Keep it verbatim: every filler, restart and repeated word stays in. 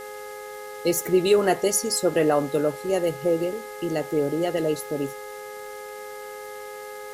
Escribió una tesis sobre la ontología de Hegel y la teoría de la historicidad.